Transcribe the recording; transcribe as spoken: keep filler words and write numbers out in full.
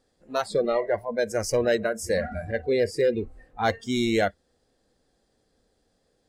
Nacional de Alfabetização na Idade Certa, reconhecendo aqui a